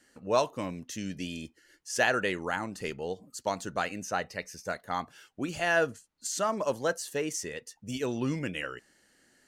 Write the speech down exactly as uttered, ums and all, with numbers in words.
Welcome to the Saturday Roundtable, sponsored by Inside Texas dot com. We have some of, let's face it, the Illuminati